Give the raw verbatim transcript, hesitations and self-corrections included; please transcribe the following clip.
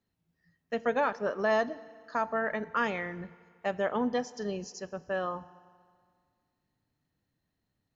They forgot that lead, copper, and iron have their own destinies to fulfill.